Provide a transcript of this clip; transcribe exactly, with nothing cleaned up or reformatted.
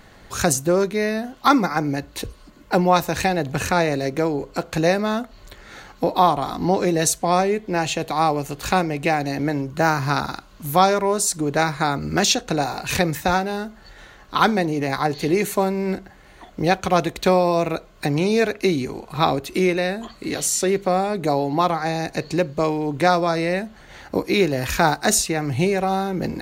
خزدوقة عم عمت أمواثة خانت بخايلة جو إقليمة وآرا مو إلى سبايت ناشت عاوض تخامة قانة من داها فيروس قداها مشقلة خمثانة عمني لي على التليفون ميقرأ دكتور أمير إيو هاوت إيلة يصيبة جو مرعى اتلبة وقاواية وإيلة خا أسيم هيرة من